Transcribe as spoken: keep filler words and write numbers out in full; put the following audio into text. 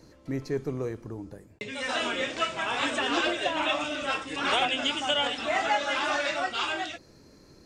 మీ చేతుల్లో ఎప్పుడు ఉంటాయి.